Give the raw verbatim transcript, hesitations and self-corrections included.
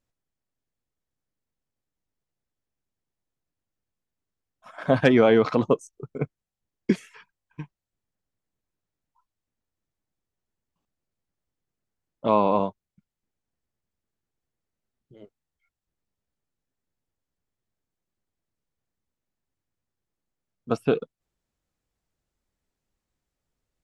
ايوه ايوه خلاص. اه اه. مم. بس